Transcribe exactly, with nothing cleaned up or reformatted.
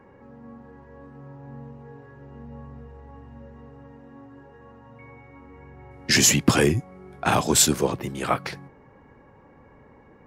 Je suis prêt à recevoir des miracles.